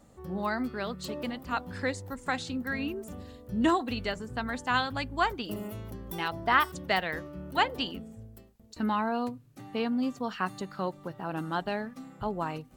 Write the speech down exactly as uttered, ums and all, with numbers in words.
Warm grilled chicken atop crisp, refreshing greens. Nobody does a summer salad like Wendy's. Now that's better. Wendy's. Tomorrow, families will have to cope without a mother, a wife,